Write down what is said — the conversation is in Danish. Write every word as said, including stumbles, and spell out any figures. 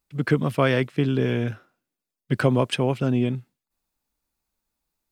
bekymret for, at jeg ikke vil, øh, vil komme op til overfladen igen.